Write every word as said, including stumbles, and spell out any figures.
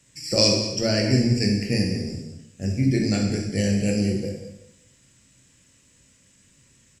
saw dragons and kings, and he didn't understand any of it.